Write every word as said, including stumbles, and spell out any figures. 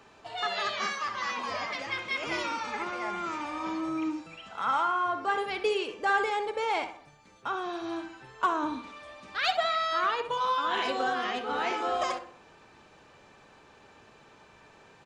ආ බර වැඩි දාලා යන්න බෑ. ආ ආ ආයි බෝ ආයි බෝ ආයි බෝ